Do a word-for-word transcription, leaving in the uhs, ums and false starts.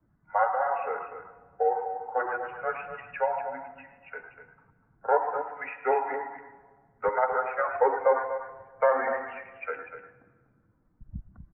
Manarze o konieczności ciągłych ćwiczeń, proces myślowy domaga się od nas stałych ćwiczeń.